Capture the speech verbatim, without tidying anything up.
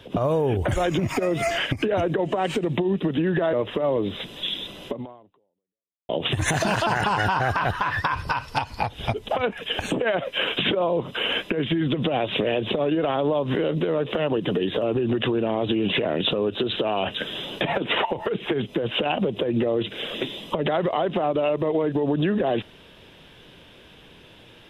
Oh. And I just goes, yeah, I go back to the booth with you guys, fellas. My mom called me. But, yeah, so yeah, she's the best, man. So, you know, I love, they're like family to me. So, I mean, between Ozzy and Sharon. So, it's just, uh, as far as this, the Sabbath thing goes, like, I, I found out about, like, well, when you guys